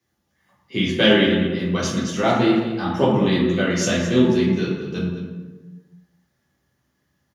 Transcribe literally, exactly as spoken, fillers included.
He's buried in in Westminster Abbey, and probably in the very same building that the